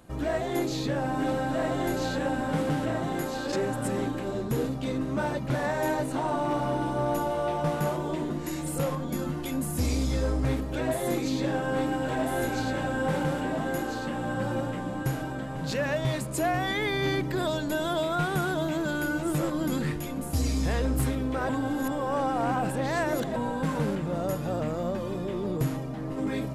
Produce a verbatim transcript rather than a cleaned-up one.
Just take a look in my glass hall, so you can see your reflection. Just take a look, so you can see and see my